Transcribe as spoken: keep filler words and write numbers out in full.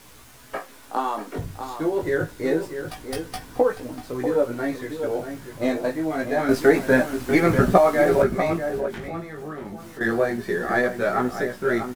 Um, stool here is, is porcelain, so we do have a nicer stool, and I do want to demonstrate that even for tall guys like me, plenty of room for your legs here. I have to, I'm six three.